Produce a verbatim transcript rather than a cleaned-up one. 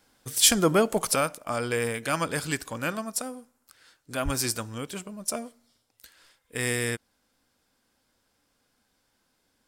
רציתי שנדבר פה קצת על, גם על איך להתכונן למצב, גם איזה הזדמנויות יש במצב.